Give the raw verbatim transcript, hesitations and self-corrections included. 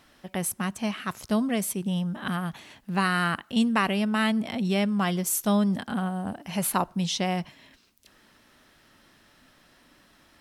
قسمت هفتم رسیدیم و این برای من یه مایلستون حساب میشه.